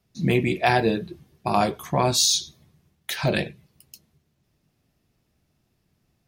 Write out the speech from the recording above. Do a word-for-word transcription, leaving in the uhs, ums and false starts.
may be added by cross-cutting.